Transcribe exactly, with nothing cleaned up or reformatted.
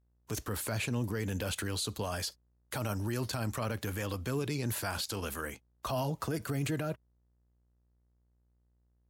With professional-grade industrial supplies, count on real-time product availability and fast delivery. Call, click Grainger dot com.